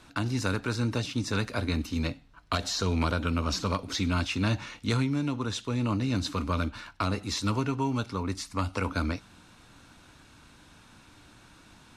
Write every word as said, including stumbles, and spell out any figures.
ani za reprezentační celek Argentíny. Ať jsou Maradonova slova upřímná či ne, jeho jméno bude spojeno nejen s fotbalem, ale i s novodobou metlou lidstva drogami.